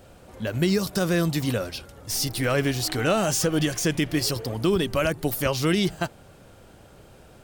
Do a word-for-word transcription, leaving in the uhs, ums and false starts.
La meilleure taverne du village. Si tu es arrivé jusque-là, ça veut dire que cette épée sur ton dos n'est pas là que pour faire joli.